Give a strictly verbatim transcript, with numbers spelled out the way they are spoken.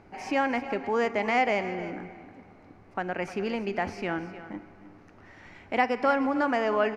Acciones que pude tener en, cuando recibí la invitación era que todo el mundo me devolviera